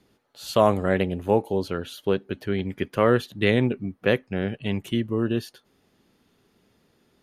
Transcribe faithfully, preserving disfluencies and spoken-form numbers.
Songwriting and vocals are split between guitarist Dan Boeckner and keyboardist